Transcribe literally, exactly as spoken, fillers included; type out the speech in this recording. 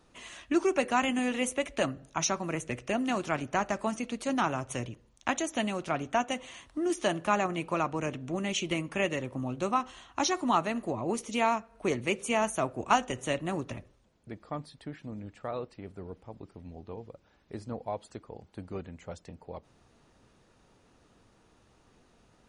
Lucru pe care noi îl respectăm, așa cum respectăm neutralitatea constituțională a țării. Această neutralitate nu stă în calea unei colaborări bune și de încredere cu Moldova, așa cum avem cu Austria, cu Elveția sau cu alte țări neutre. The constitutional neutrality of the Republic of Moldova is no obstacle to good and trusting cooperation.